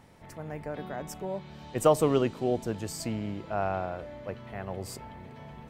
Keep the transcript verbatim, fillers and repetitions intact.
when they go to grad school. It's also really cool to just see uh, like panels